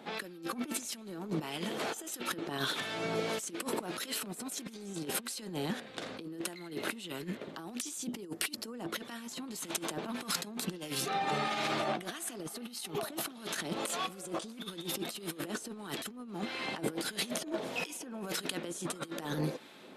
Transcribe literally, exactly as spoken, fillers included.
Comme une compétition de handball, ça se prépare. C'est pourquoi Préfond sensibilise les fonctionnaires, et notamment les plus jeunes, à anticiper au plus tôt la préparation de cette étape importante de la vie. Grâce à la solution Préfond Retraite, vous êtes libre d'effectuer vos versements à tout moment, à votre rythme et selon votre capacité d'épargne.